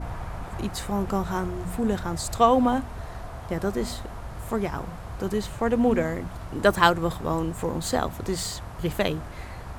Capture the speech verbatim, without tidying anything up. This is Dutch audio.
iets van kan gaan voelen, gaan stromen. Ja, dat is voor jou. Dat is voor de moeder. Dat houden we gewoon voor onszelf. Het is privé.